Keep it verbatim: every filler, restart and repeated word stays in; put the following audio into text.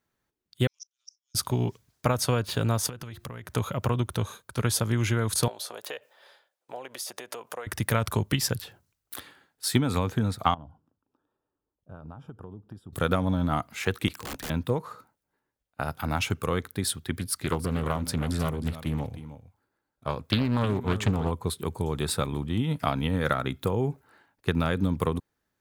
Je možné pracovať na svetových projektoch a produktoch, ktoré sa využívajú v celom svete. Mohli by ste tieto projekty krátko opísať? Siemens Healthineers, áno. Naše produkty sú predávané na všetkých kontinentoch a, a naše projekty sú typicky robené v rámci medzinárodných tímov. Tímy majú väčšinou veľkosť okolo desať ľudí a nie je raritou, keď na jednom produkte